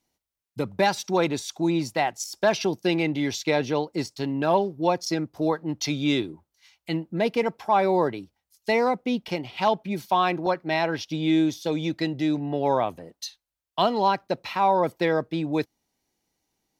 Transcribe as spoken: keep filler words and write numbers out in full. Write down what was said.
The best way to squeeze that special thing into your schedule is to know what's important to you and make it a priority. Therapy can help you find what matters to you so you can do more of it. Unlock the power of therapy with